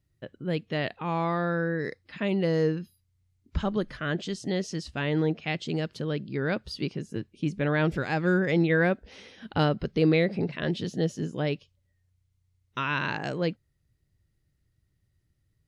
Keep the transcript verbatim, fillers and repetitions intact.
like that our kind of public consciousness is finally catching up to like Europe's, because it, he's been around forever in Europe. Uh, but the American consciousness is like, uh, like,